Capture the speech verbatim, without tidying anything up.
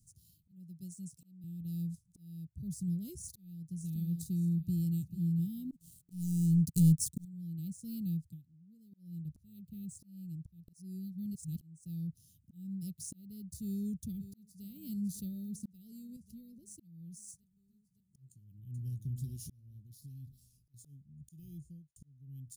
you know, the business came out of the personal lifestyle desire to be an at-home mom, and it's grown really nicely, and I've gotten really, really into podcasting and podcasting even a second. So I'm excited to talk to you today and share some value with your listeners. Thank you, and welcome to the show, obviously. So today, folks, we're going to